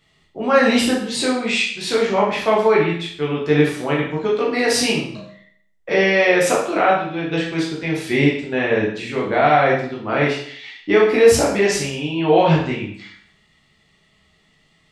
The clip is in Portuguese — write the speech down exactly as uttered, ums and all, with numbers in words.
Uma lista dos seus, dos seus hobbies favoritos pelo telefone, porque eu tô meio assim, é, saturado do- das coisas que eu tenho feito, né? De jogar e tudo mais. E eu queria saber, assim, em ordem.